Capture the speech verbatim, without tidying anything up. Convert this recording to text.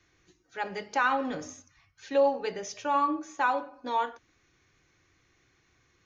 from the Taunus flow with a strong south-north